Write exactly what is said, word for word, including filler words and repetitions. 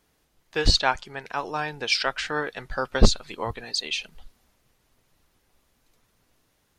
This document outlined the structure and purpose of the organization.